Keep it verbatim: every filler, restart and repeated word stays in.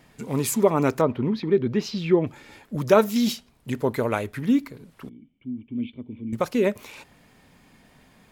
On est souvent en attente, nous, si vous voulez, de décisions ou d'avis du procureur de la République, tout, tout, tout magistrat confondu du parquet, hein,